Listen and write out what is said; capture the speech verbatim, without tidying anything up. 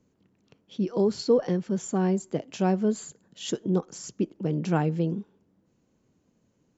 he also emphasised that drivers should not speed when driving